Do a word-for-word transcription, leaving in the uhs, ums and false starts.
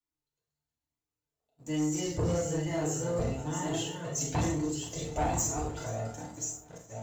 Да здесь было завязано, понимаешь? А теперь будут три пальца какая-то.